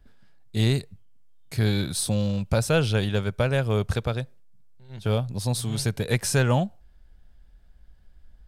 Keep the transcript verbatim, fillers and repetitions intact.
et que son passage, il avait pas l'air préparé. Mmh. Tu vois, dans le sens où mmh. c'était excellent.